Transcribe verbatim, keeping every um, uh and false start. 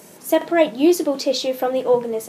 Separate usable tissue from the organism.